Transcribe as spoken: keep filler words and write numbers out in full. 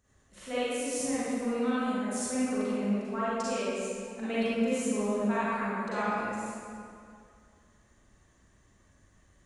Flakes of snow falling on him had sprinkled him with white tears and made him visible in the background of darkness.